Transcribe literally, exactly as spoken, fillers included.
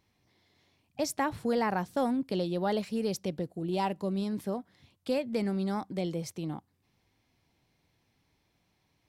Esta fue la razón que le llevó a elegir este peculiar comienzo que denominó del destino.